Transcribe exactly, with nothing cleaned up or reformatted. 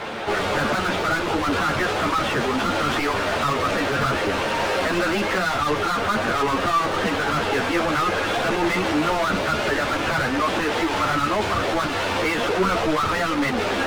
Estan esperant començar aquesta marxa de concentració al Passeig de Gràcia. Hem de dir que el tràfic a l'alçada del Passeig de Gràcia diagonal de moment no ha estat tallat encara. No sé si ho faran o no, per quan és una cua realment